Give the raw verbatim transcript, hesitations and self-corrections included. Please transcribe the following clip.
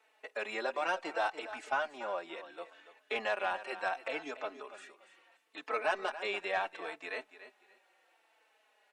rielaborate da Epifanio Aiello e narrate da Elio Pandolfi. Il programma è ideato e diretto